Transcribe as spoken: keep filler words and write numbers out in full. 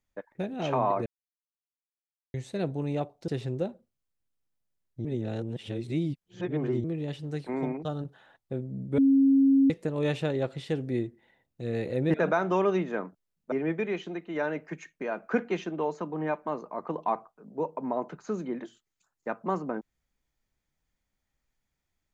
Sen abi bir Çağ. de düşünsene bunu yaptığı yaşında yirmi yanlış Sevimli. yirmi yaşındaki Hı. komutanın e, böyle gerçekten o yaşa yakışır bir e, emir İşte ben doğru diyeceğim. yirmi bir yaşındaki yani küçük bir yani kırk yaşında olsa bunu yapmaz. Akıl ak, bu mantıksız gelir. Yapmaz ben.